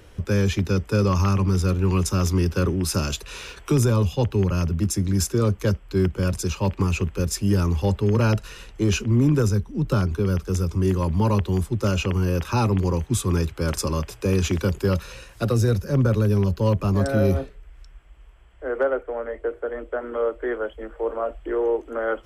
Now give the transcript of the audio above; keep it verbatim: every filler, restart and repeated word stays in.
Teljesítetted a háromezer-nyolcszáz méter úszást. Közel hat órát bicikliztél, kettő perc és hat másodperc hiány hat órát, és mindezek után következett még a maratonfutás, amelyet három óra huszonegy perc alatt teljesítettél. Hát azért ember legyen a talpán, aki... Beleszólnék, ez szerintem téves információ, mert